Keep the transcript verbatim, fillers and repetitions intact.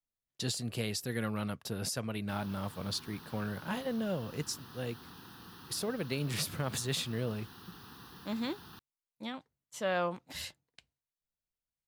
just in case they're going to run up to somebody nodding off on a street corner. I don't know. It's like sort of a dangerous proposition, really. Mm-hmm. Yeah. So